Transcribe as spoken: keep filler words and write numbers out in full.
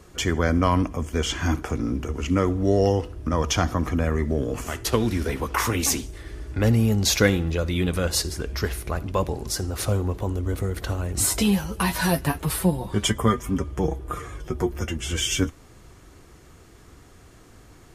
where none of this happened. There was no war, no attack on Canary Wharf. I told you they were crazy. Many and strange are the universes that drift like bubbles in the foam upon the river of time. Steele, I've heard that before. It's a quote from the book, the book that exists in